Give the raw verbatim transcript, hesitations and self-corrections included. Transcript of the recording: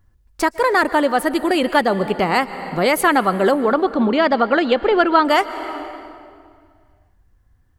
சக்கர நாற்காலி வசதி கூட இருக்காது அவங்க கிட்ட. வயசானவங்களும் உடம்புக்கு முடியாதவங்களும் எப்படி வருவாங்க?